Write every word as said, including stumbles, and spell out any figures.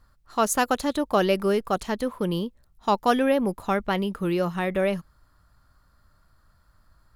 সঁচা কথাটো কলেগৈ কথাটো শুনি সকলোৰে মুখৰ পানী ঘূৰি অহাৰ দৰে